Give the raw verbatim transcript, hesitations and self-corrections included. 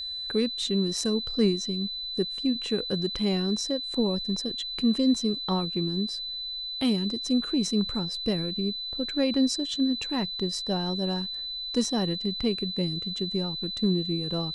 description was so pleasing, the future of the town set forth in such convincing arguments, and its increasing prosperity portrayed in such an attractive style that I decided to take advantage of the opportunity it offered.